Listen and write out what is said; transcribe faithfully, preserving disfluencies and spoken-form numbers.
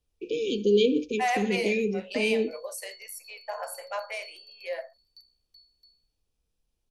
Verdade, lembra que teve que É carregar mesmo, do tempo? lembro. Você disse que estava sem bateria.